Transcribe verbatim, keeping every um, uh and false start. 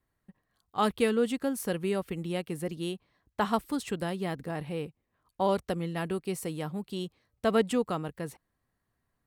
Archaeological survey of India کے ذریعے تحفظ شدہ یادگار ہے اور تمل ناڈو کے سیاحوں کی توجہ کا مرکز ہے۔